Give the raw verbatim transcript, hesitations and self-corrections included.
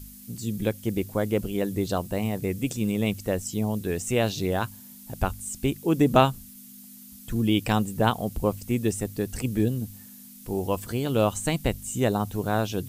du Bloc québécois, Gabriel Desjardins, avait décliné l'invitation de C H G A à participer au débat. Tous les candidats ont profité de cette tribune pour offrir leur sympathie à l'entourage